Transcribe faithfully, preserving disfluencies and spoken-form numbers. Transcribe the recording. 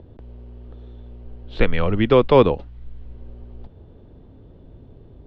Se me olvidó todo.